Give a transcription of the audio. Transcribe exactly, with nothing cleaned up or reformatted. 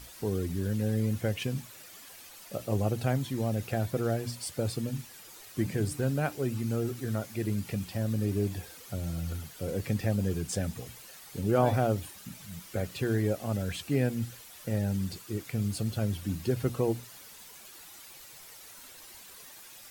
for a urinary infection, a lot of times you want a catheterized specimen, because then that way you know that you're not getting contaminated, uh, a contaminated sample. And we all right. have bacteria on our skin, and it can sometimes be difficult